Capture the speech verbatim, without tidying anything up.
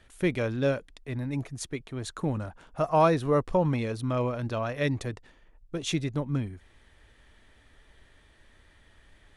figure lurked in an inconspicuous corner. Her eyes were upon me as Moa and I entered, but she did not move.